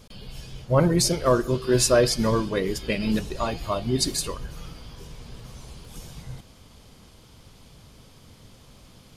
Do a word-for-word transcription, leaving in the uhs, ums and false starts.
One recent article criticized Norway's banning of the iPod Music Store.